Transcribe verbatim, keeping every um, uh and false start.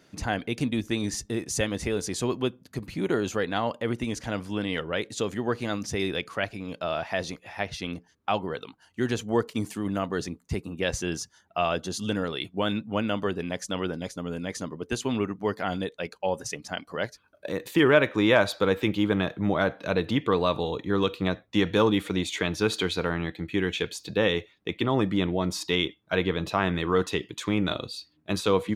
time, it can do things simultaneously. So with computers right now, everything is kind of linear, right? So if you're working on, say, like cracking a hashing, hashing algorithm, you're just working through numbers and taking guesses uh, just linearly. One one number, the next number, the next number, the next number. But this one would work on it like all at the same time, correct? Theoretically, yes. But I think even at, more at, at a deeper level, you're looking at the ability for these transistors that are in your computer chips today. They can only be in one state at a given time. They rotate between those. And so if you